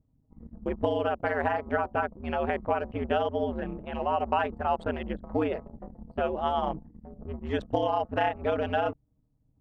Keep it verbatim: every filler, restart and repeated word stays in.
We pulled up there, Hack dropped, I, you know, had quite a few doubles and, and a lot of bites, and all of a sudden it just quit. So um, you just pull off that and go to another.